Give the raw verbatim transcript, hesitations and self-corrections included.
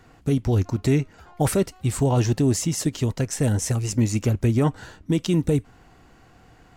paye pour écouter. En fait, il faut rajouter aussi ceux qui ont accès à un service musical payant, mais qui ne payent